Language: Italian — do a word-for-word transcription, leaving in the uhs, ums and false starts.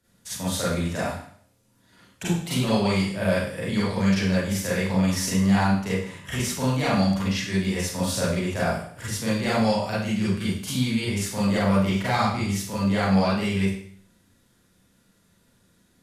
responsabilità. Tutti noi, eh, io come giornalista, lei come insegnante, rispondiamo a un principio di responsabilità, rispondiamo a degli obiettivi, rispondiamo a dei capi, rispondiamo a dei lettori.